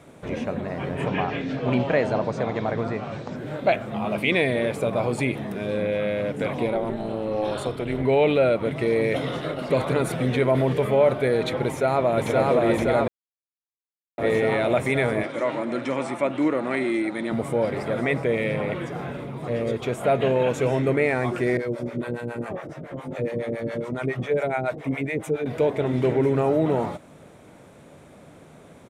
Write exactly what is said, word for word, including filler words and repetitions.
Al meglio, insomma, un'impresa la possiamo chiamare così? Beh, alla fine è stata così, eh, perché eravamo sotto di un gol, perché Tottenham spingeva molto forte, ci pressava, pressava e alla fine però quando il gioco si fa duro noi veniamo fuori. Chiaramente eh, c'è stato secondo me anche una, eh, una leggera timidezza del Tottenham dopo l'uno a uno.